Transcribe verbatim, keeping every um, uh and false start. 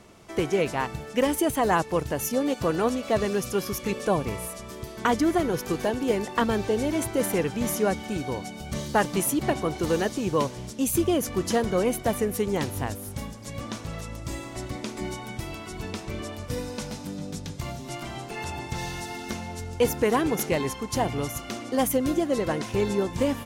Te llega gracias a la aportación económica de nuestros suscriptores. Ayúdanos tú también a mantener este servicio activo. Participa con tu donativo y sigue escuchando estas enseñanzas. Esperamos que al escucharlos, la semilla del Evangelio dé